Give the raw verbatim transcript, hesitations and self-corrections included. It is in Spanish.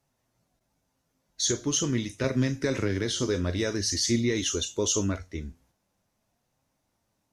Se opuso militarmente al regreso de María de Sicilia y su esposo Martín.